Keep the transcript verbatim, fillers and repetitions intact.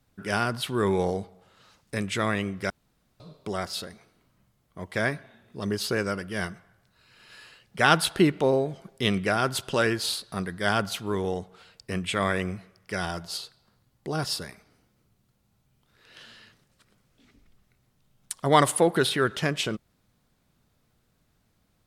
God's rule, enjoying God's blessing. Okay? Let me say that again. God's people in God's place, under God's rule, enjoying God's blessing. I want to focus your attention